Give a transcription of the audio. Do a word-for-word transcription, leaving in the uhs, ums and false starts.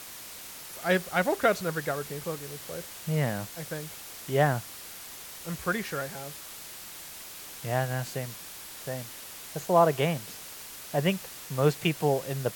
I've I've rolled crowds in every Gourd Gameplay game we've played. Yeah. I think. Yeah. I'm pretty sure I have. Yeah, no, same, same. That's a lot of games. I think most people in the